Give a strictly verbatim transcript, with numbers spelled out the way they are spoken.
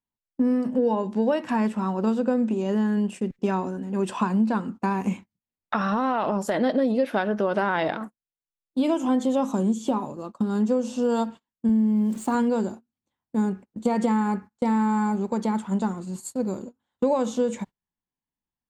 嗯，我不会开船，我都是跟别人去钓的那种，有船长带。啊，哇塞，那那一个船是多大呀？一个船其实很小的，可能就是嗯三个人，嗯加加加，如果加船长是四个人，如果是全